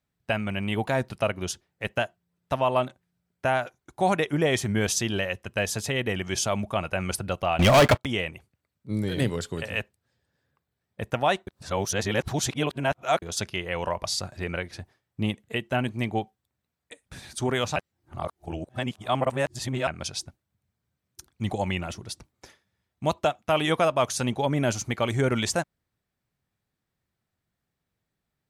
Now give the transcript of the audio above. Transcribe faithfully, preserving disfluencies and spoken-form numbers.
tämmöinen niinku käyttötarkoitus, että tavallaan tämä kohdeyleisö myös sille, että tässä C D-levyssä on mukana tämmöistä dataa, niin on aika pieni. Niin, niin voisi kuvitella. Et, että vaikka se on esille, että Hussi ilmoitti näyttää jossakin Euroopassa esimerkiksi, niin ei tämä nyt niinku suuri osa kuluu amraveettisimiä tämmöisestä niinku ominaisuudesta. Mutta tämä oli joka tapauksessa niinku ominaisuus, mikä oli hyödyllistä